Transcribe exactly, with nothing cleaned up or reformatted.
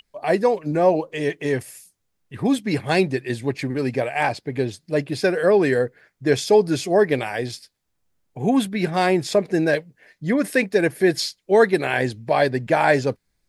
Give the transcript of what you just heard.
I don't know if, if who's behind it is what you really got to ask, because like you said earlier, they're so disorganized. Who's behind something that you would think that if it's organized by the guys up